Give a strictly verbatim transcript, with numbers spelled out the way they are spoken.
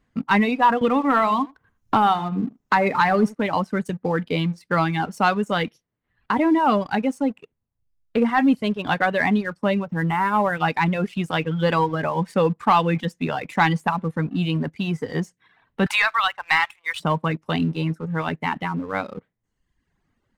I know you got a little girl. Um, I, I always played all sorts of board games growing up. So I was like, I don't know. I guess like it had me thinking, like, are there any you're playing with her now? Or like, I know she's like little, little. So it'd probably just be like trying to stop her from eating the pieces. But do you ever like imagine yourself like playing games with her like that down the road?